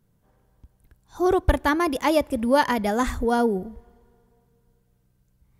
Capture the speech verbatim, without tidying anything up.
Huruf pertama di ayat kedua adalah wawu.